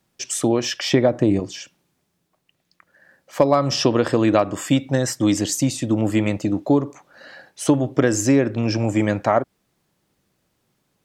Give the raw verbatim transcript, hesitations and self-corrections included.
pessoas que chega até eles. Falámos sobre a realidade do fitness, do exercício, do movimento e do corpo, sobre o prazer de nos movimentar,